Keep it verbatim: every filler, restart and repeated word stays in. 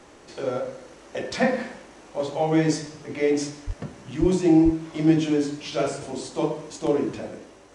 uh, attack was always against using images just for sto storytelling.